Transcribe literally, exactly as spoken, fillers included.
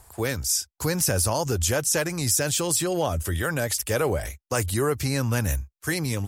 Quince. Quince has all the jet-setting essentials you'll want for your next getaway, like European linen, premium